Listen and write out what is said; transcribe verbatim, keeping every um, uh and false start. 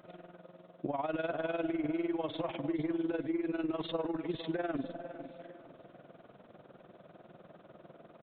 وعلى آله وصحبه الذين نصروا الإسلام.